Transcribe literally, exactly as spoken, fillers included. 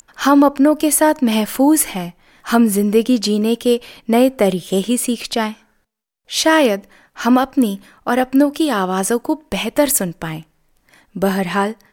हम अपनों के साथ महफूज हैं, हम जिंदगी जीने के नए तरीके ही सीख जाएं। शायद हम अपनी और अपनों की आवाज़ों को बेहतर सुन पाएं। बहरहाल